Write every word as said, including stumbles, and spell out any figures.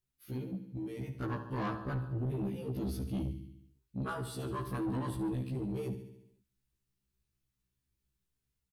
Film میری توقعات پر پوری نہیں اتر سکی۔ میں اس سے لطف اندوز ہونے کی امید